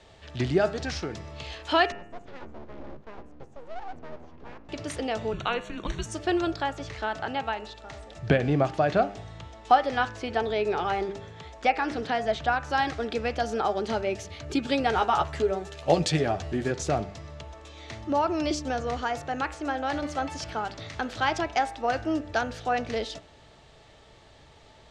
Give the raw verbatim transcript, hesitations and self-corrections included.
Lilia, bitteschön. Heute gibt es in der Hohen Eifel und bis zu fünfunddreißig Grad an der Weinstraße. Benny macht weiter. Heute Nacht zieht dann Regen rein. Der kann zum Teil sehr stark sein und Gewitter sind auch unterwegs. Die bringen dann aber Abkühlung. Und Thea, wie wird's dann? Morgen nicht mehr so heiß, bei maximal neunundzwanzig Grad. Am Freitag erst Wolken, dann freundlich.